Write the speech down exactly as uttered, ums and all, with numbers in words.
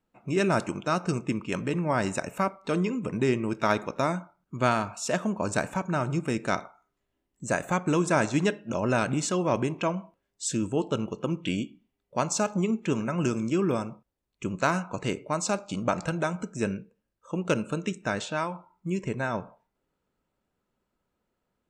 nghĩa là chúng ta thường tìm kiếm bên ngoài giải pháp cho những vấn đề nội tại của ta, và sẽ không có giải pháp nào như vậy cả. Giải pháp lâu dài duy nhất đó là đi sâu vào bên trong, sự vô tận của tâm trí, quan sát những trường năng lượng nhiễu loạn. Chúng ta có thể quan sát chính bản thân đang tức giận, không cần phân tích tại sao, như thế nào.